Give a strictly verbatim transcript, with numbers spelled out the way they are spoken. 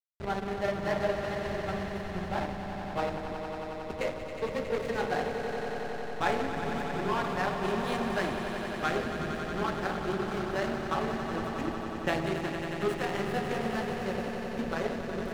Okay, so this question आता है, bile do not have any enzyme, bile do not have any enzyme, how is it digestion? तो उसका answer क्या निकालना चाहिए कि bile